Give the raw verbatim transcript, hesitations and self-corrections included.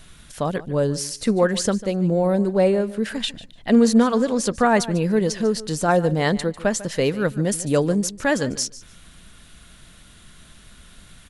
thought it was to order something more in the way of refreshment, and was not a little surprised when he heard his host desire the man to request the favor of Miss Yoland's presence.